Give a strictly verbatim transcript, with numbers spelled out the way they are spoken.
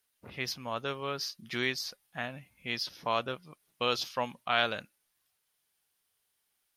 His mother was Jewish and his father was from Ireland.